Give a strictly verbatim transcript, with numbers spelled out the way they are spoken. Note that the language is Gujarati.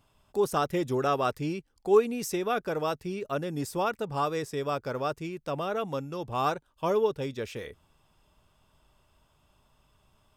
લોકો સાથે જોડાવાથી, કોઈની સેવા કરવાથી અને નિઃસ્વાર્થ ભાવે સેવા કરવાથી તમારા મનનો ભાર હળવો થઈ જશે.